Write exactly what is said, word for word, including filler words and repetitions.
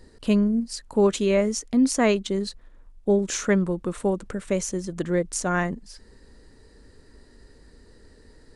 Kings, courtiers, and sages all trembled before the professors of the dread science.